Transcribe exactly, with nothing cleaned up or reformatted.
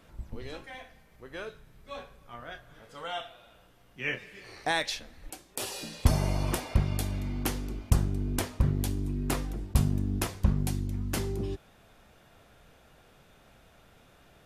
We good? Okay. We're good? Good. All right. That's a wrap. Yeah. Action.